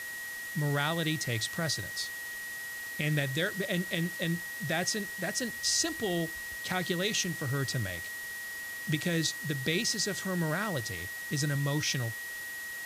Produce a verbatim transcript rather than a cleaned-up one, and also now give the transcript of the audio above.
morality takes precedence. And that there and, and, and that's an that's a simple calculation for her to make, because the basis of her morality is an emotional